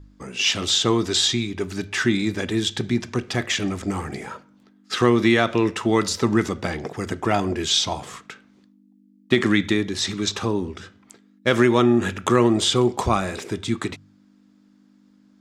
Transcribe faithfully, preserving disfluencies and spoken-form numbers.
shall sow the seed of the tree that is to be the protection of Narnia. Throw the apple towards the riverbank where the ground is soft. Diggory did as he was told. Everyone had grown so quiet that you could